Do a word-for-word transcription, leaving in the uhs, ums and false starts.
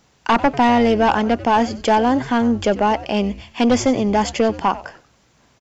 Upper Paya Lebar Underpass, Jalan Hang Jebat and Henderson Industrial Park.